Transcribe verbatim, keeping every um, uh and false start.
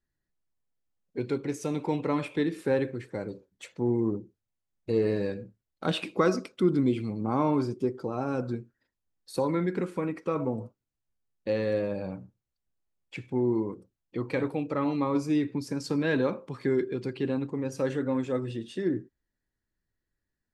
Eu tô precisando comprar uns periféricos, cara. Tipo, é, acho que quase que tudo mesmo. Mouse, teclado. Só o meu microfone que tá bom. Tipo, eu quero comprar um mouse com sensor melhor, porque eu, eu tô querendo começar a jogar uns jogos de tiro.